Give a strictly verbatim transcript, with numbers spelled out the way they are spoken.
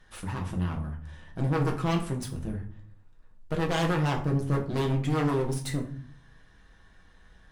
for half an hour and hold a conference with her, but it either happened that Lady Julia was too